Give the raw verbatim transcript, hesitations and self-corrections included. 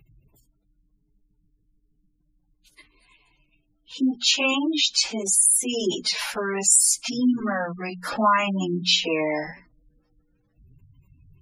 He changed his seat for a steamer reclining chair.